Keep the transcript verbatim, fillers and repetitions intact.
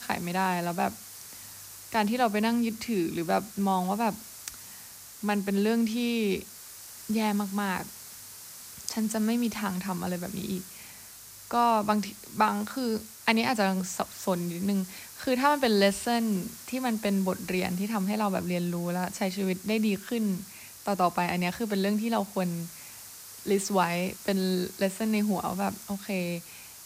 ขายไม่ได้แล้วแบบการที่เราไปนั่งยึดถือหรือแบบมองว่าแบบมันเป็นเรื่องที่แย่มากๆฉันจะไม่มีทางทำอะไรแบบนี้อีกก็บางทีบางคืออันนี้อาจจะสับสนนิดนึงคือถ้ามันเป็น lesson ที่มันเป็นบทเรียนที่ทำให้เราแบบเรียนรู้แล้วใช้ชีวิตได้ดีขึ้นต่อๆไปอันนี้คือเป็นเรื่องที่เราควร list ไว้เป็น lesson ในหัวแบบโอเค